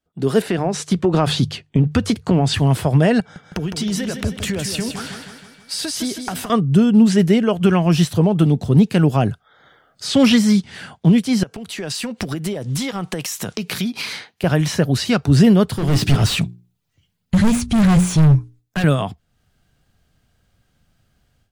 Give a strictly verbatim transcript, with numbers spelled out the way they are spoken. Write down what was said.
de référence typographique, une petite convention informelle pour utiliser la ponctuation, ceci afin de nous aider lors de l'enregistrement de nos chroniques à l'oral. Songez-y, on utilise la ponctuation pour aider à dire un texte écrit, car elle sert aussi à poser notre respiration. Respiration. Alors,